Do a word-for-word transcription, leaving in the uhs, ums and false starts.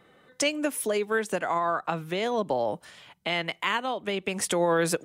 The flavors that are available, and adult vaping stores